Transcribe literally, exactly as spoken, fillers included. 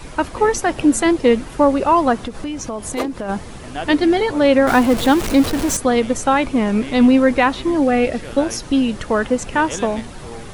Of course I consented, for we all like to please old Santa. And a minute later I had jumped into the sleigh beside him, and we were dashing away at full speed toward his castle.